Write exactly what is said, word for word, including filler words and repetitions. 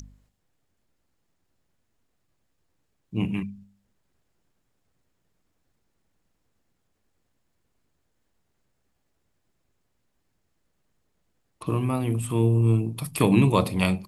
응, 응. 그럴 만한 요소는 딱히 없는 것 같아. 그냥